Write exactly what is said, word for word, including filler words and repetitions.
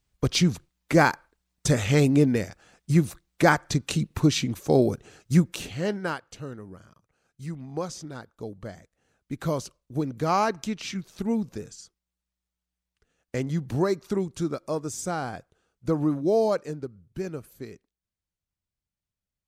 But you've got to hang in there. You've got to keep pushing forward. You cannot turn around. You must not go back, because when God gets you through this and you break through to the other side, the reward and the benefit